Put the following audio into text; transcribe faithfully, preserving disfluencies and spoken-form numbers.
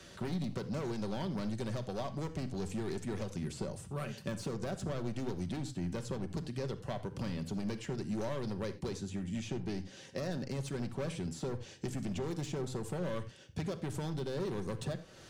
greedy, but no, in the long run, you're going to help a lot more people if you're if you're healthy yourself. Right. And so that's why we do what we do, Steve. That's why we put together proper plans, and we make sure that you are in the right places you, you should be, and answer any questions. So if you've enjoyed the show so far, pick up your phone today or, or text